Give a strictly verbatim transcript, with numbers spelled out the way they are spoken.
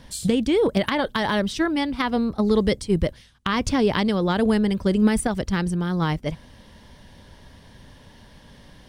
They do. And I don't, I, I'm sure men have them a little bit too. But I tell you, I know a lot of women, including myself at times in my life, that